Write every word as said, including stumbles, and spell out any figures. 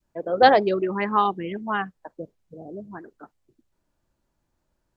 Tớ rất là nhiều điều hay ho về nước hoa, đặc biệt là nước hoa đậu phộng.